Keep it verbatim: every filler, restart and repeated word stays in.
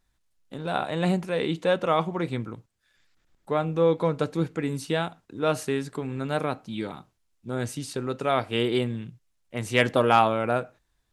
En la, en las entrevistas de trabajo, por ejemplo, cuando contas tu experiencia, lo haces con una narrativa. No decís solo trabajé en, en cierto lado, ¿verdad?